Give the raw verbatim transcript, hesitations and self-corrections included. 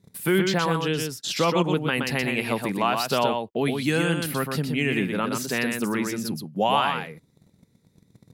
food challenges, struggled with maintaining a healthy lifestyle, or yearned for a community that understands the reasons why.